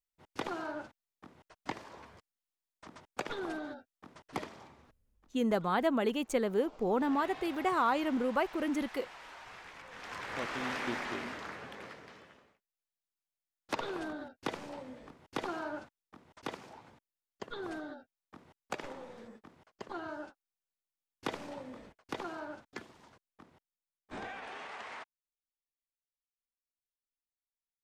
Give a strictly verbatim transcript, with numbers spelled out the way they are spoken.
இந்த மாத மளிகை செலவு போன மாதத்தை விட ஆயிரம் ரூபாய் குறைஞ்சிருக்கு.